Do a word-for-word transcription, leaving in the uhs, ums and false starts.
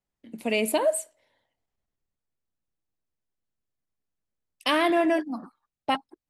¿Fresas? Ah, no, no, no.